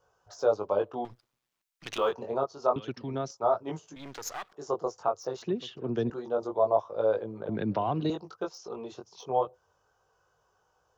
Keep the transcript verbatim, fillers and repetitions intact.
Ja, sobald du mit Leuten enger zusammen zu tun hast, na, nimmst du ihm das ab? Ist er das tatsächlich? Und wenn du ihn dann sogar noch äh, im, im, im wahren Leben triffst und nicht jetzt nicht nur